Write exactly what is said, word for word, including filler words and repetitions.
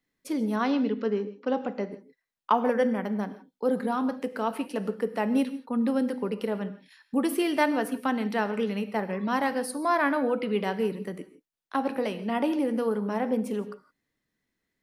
பேச்சில் நியாயம் இருப்பது புலப்பட்டது. அவளுடன் நடந்தான். ஒரு கிராமத்து காஃபி கிளப்புக்கு தண்ணீர் கொண்டு வந்து கொடுக்கிறவன் குடிசையில்தான் வசிப்பான் என்று அவர்கள் நினைத்தார்கள். மாறாக சுமாரான ஓட்டு வீடாக இருந்தது. அவர்களை நடையில் இருந்த ஒரு மர பெஞ்சில்